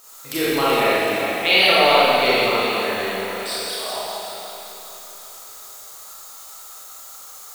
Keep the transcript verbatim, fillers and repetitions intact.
give money to everything, and a lot of you gave money to everything as well.